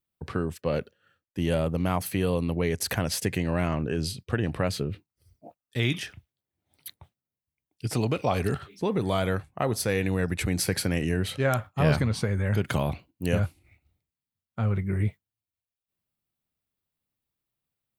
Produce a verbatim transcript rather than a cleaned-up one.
proof, but the uh, the mouthfeel and the way it's kind of sticking around is pretty impressive. Age? It's a little bit lighter. It's a little bit lighter. I would say anywhere between six and eight years. Yeah, I yeah. was going to say there. Good call. Yeah. yeah. I would agree.